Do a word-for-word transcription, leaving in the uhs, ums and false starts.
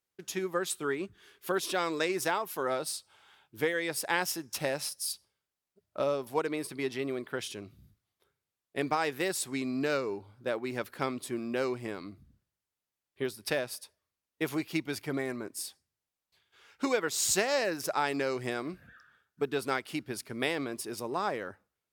two, verse three, First John lays out for us various acid tests of what it means to be a genuine Christian. And by this we know that we have come to know him. Here's the test. If we keep his commandments. Whoever says, I know him, but does not keep his commandments is a liar,